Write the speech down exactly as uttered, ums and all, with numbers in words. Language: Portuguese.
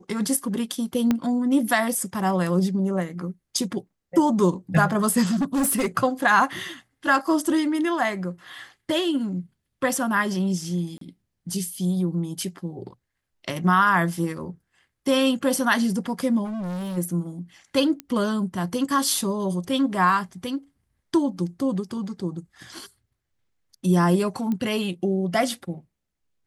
eu descobri que tem um universo paralelo de mini Lego. Tipo, tudo dá pra você, você comprar pra construir mini Lego. Tem personagens de, de filme, tipo, é, Marvel. Tem personagens do Pokémon mesmo. Tem planta, tem cachorro, tem gato, tem tudo, tudo, tudo, tudo. E aí eu comprei o Deadpool.